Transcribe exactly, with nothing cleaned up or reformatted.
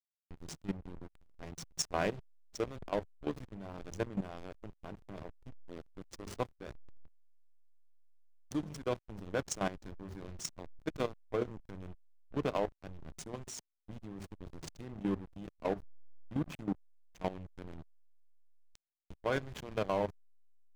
Systemguru eins und zwei, sondern auch Pro-Seminare, Seminare und manchmal auch Projekte zur Software. Besuchen Sie doch unsere Webseite, wo Sie uns auf Twitter folgen können oder auch Animationsvideos über Systembiologie auf YouTube schauen können. Ich freue mich schon darauf,